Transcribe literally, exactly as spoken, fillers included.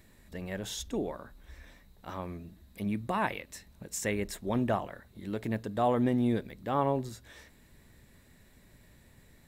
at a store um, and you buy it. Let's say it's one dollar. You're looking at the dollar menu at McDonald's.